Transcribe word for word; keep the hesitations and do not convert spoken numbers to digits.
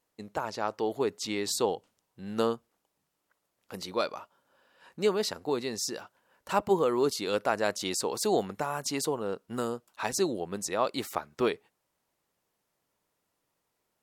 大家都会接受呢？很奇怪吧？你有没有想过一件事啊？它不合逻辑而大家接受，是我们大家接受了呢，还是我们只要一反对，